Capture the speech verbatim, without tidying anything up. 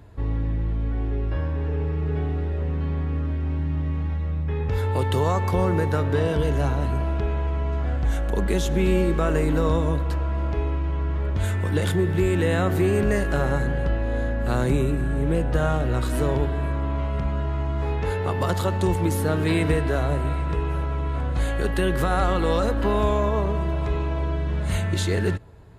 אותו הכל מדבר אליי, פוגש בי בלילות, הולך מבלי להבין לאן, האם אדע לחזור. מבט חטוף מסביב ודי, יותר כבר לא אפול, יש ילד